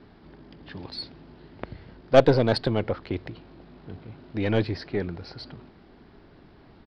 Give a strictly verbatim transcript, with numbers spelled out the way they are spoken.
joules. That is an estimate of K T, okay, the energy scale in the system.